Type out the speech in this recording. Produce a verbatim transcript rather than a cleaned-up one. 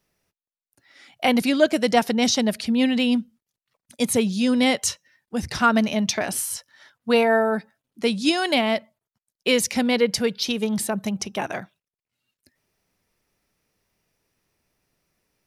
And if you look at the definition of community, it's a unit with common interests, where the unit is committed to achieving something together.